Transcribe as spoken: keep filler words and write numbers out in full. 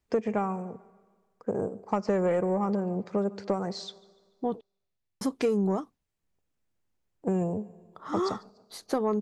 들이랑 그 과제 외로 하는 프로젝트도 하나 있어. 다섯 개인 거야? 응, 맞아. 진짜 많다.